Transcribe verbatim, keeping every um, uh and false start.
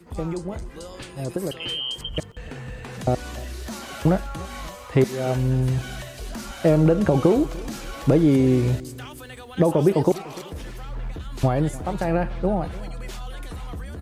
Trang Dung á, à, tức là à, đó. Thì um, em đến cầu cứu bởi vì đâu còn biết cầu cứu ngoài tắm Trang ra, đúng không ạ?